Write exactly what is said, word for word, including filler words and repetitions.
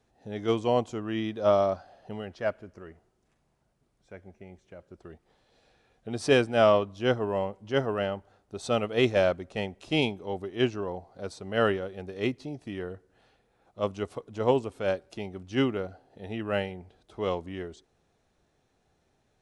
And it goes on to read, uh, and we're in chapter three, Second Kings chapter three. And it says, now Jehoram, Jehoram, the son of Ahab, became king over Israel at Samaria in the eighteenth year of Je- Jehoshaphat, king of Judah, and he reigned twelve years.